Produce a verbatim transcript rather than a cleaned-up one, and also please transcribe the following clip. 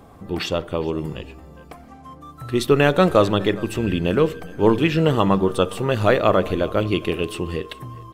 բուժսարքավորումներ։ Քրիստոնեական կազմակերպություն լինելով, World Vision-ը համագործակցում է հայ առաքելական եկեղեցու հետ։